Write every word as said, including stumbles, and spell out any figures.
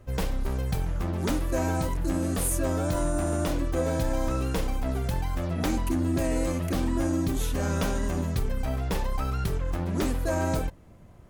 Without the sunburn, we can make a moonshine. Without